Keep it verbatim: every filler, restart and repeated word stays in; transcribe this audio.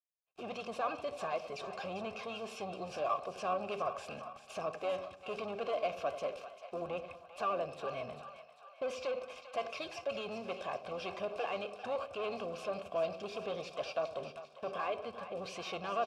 Über die gesamte Zeit des Ukraine-Krieges sind unsere Abozahlen gewachsen, sagt er gegenüber der F A Z, ohne Zahlen zu nennen. Es steht, seit Kriegsbeginn betreibt Roger Köppel eine durchgehend russlandfreundliche Berichterstattung, verbreitet russische Narrative.